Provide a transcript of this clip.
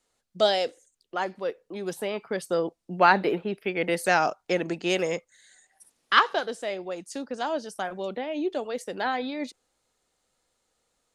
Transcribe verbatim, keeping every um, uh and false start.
But like what you were saying, Crystal, why didn't he figure this out in the beginning? I felt the same way too, because I was just like, well, dang, you done wasted nine years.